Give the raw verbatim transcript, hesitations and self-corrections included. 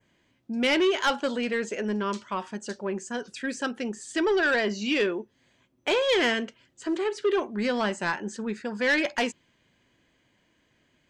Many of the leaders in the nonprofits are going so, through something similar as you, and sometimes we don't realize that, and so we feel very isolated.